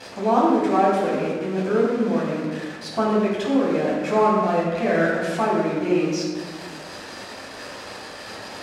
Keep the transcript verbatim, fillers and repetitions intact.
Along the driveway in the early morning spun a victoria drawn by a pair of fiery bays.